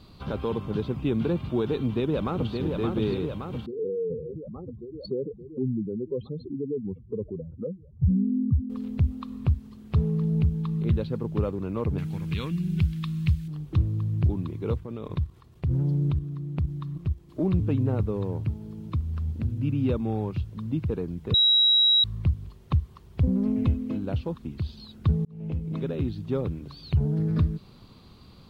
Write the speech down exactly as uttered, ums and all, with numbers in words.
catorce de septiembre puede, debe amarse, debe, debe, debe, debe amar, debe, debe amar, debe ser un millón de cosas y debemos procurarlo. Ella se ha procurado un enorme acordeón, un micrófono, un peinado, diríamos, diferente. Las Office, Grace Jones,